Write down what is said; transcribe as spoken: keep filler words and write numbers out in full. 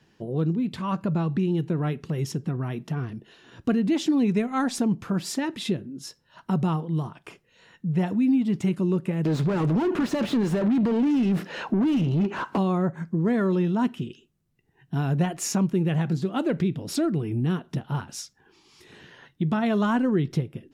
when we talk about being at the right place at the right time. But additionally, there are some perceptions about luck that we need to take a look at as well. The one perception is that we believe we are rarely lucky. Uh, that's something that happens to other people, certainly not to us. You buy a lottery ticket.